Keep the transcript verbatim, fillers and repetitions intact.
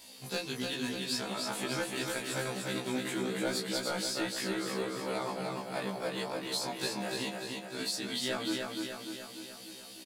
Centaines de milliers de livres, c'est un phénomène qui est très très entré. Donc euh, là, ce qui se passe, c'est que euh, voilà, allez, on va lire des centaines de ces milliards de